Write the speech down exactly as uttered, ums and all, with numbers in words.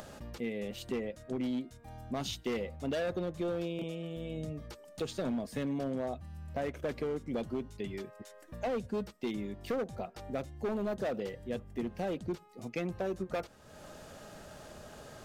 えー、しておりまして、まあ、大学の教員としてのまあ専門は体育科教育学っていう、体育っていう教科、学校の中でやってる体育、保健体育科